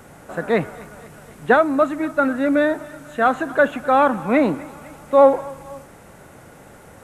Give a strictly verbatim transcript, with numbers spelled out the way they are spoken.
सके। जब मजहबी तंजीमें सियासत का शिकार हुई तो